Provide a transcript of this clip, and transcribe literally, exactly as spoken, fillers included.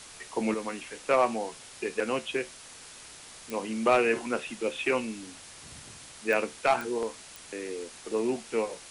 como lo manifestábamos desde anoche, nos invade una situación de hartazgo, eh, producto